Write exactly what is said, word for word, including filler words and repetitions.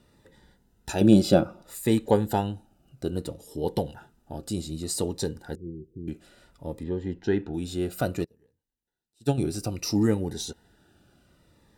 台面下非官方的那种活动啊，哦，进行一些搜证，还是去哦，比如说去追捕一些犯罪的人。其中有一次他们出任务的时候，